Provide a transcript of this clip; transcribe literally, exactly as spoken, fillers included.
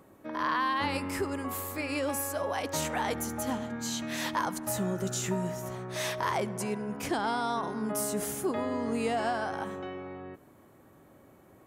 I couldn't feel, so I tried to touch. I've told the truth, I didn't come to fool ya.